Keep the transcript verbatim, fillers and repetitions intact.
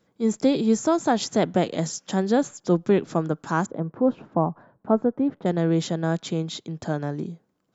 Instead, he saw such setback as chances to break from the past and push for positive generational change internally